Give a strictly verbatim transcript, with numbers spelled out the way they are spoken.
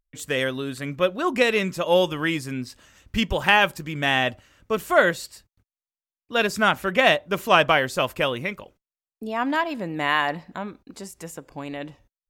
which they are losing, but we'll get into all the reasons people have to be mad. But first, let us not forget the fly by herself Kelly Hinkle. Yeah, I'm not even mad. I'm just disappointed.